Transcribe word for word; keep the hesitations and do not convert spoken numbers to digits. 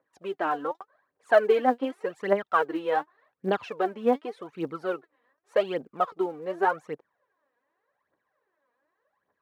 بھی تعلق سندیلہ کے سلسلہ قادریہ نقشبندیہ کے صوفی بزرگ سید مخدوم نظام سے